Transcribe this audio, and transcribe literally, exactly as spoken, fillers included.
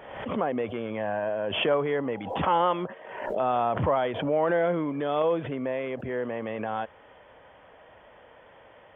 Somebody making a show here, maybe Tom uh, Price Warner, who knows? He may appear, may, may not.